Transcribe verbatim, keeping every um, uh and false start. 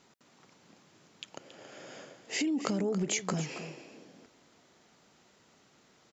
фильм коробочка